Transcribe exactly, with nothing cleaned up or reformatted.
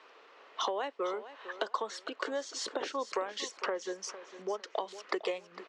However, a conspicuous special branch's presence won't off the gain.